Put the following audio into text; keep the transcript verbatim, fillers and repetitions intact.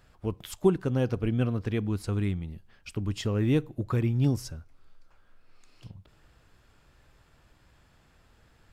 Вот сколько на это примерно требуется времени, чтобы человек укоренился?